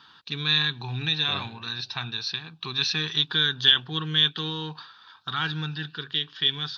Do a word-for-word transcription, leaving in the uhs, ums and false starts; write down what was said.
कि मैं घूमने जा रहा हाँ हूँ राजस्थान जैसे, तो जैसे एक जयपुर में तो राज मंदिर करके एक फेमस